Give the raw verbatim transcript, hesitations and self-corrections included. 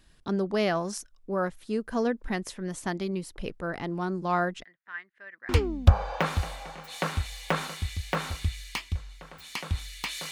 On the whales were a few colored prints from the Sunday newspaper and one large and fine photograph.